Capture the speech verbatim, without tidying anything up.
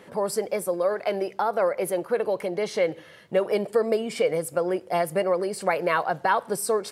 person is alert and the other is in critical condition. No information has been, has been released right now about the search